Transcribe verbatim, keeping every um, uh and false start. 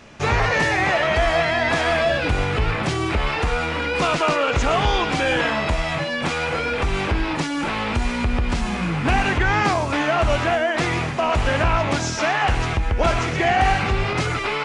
Mama told me. Met a girl the other day, thought that I was sad. What you get?